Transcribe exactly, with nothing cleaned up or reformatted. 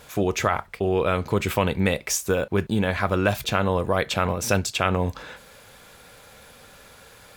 four track or um, quadraphonic mix that would, you know, have a left channel, a right channel, a center channel.